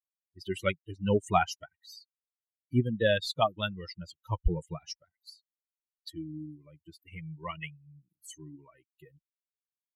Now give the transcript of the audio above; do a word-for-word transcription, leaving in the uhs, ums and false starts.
is there's like there's no flashbacks. Even the Scott Glenn version has a couple of flashbacks to like just him running through like